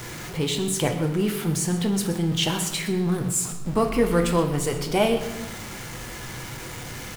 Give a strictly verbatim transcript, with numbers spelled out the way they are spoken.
Patients get relief from symptoms within just two months. Book your virtual visit today